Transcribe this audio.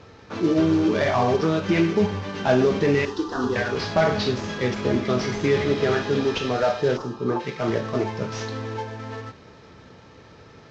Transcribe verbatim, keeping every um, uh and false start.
Uh, ahorro de tiempo al no tener que cambiar los parches, este, entonces sí, definitivamente es mucho más rápido simplemente cambiar conectores.